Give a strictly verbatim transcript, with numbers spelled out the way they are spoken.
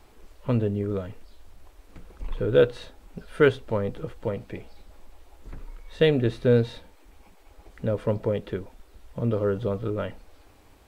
on the new line. So that's the first point of point P. Same distance now from point two on the horizontal line.